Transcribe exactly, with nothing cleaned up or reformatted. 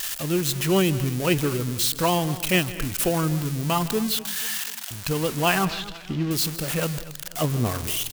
Others joined him later in the strong camp he formed in the mountains, until at last he was at the head of an army.